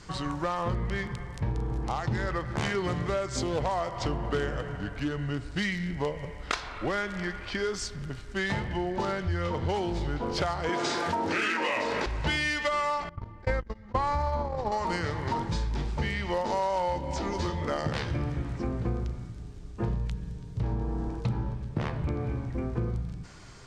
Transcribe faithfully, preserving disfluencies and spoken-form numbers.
Around me, I get a feeling that's so hard to bear. You give me fever when you kiss me, fever when you hold me tight. Fever, fever in the morning, fever all through the night.